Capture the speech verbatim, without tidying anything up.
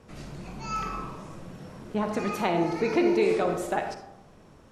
You have to pretend. We couldn't do a gold statue.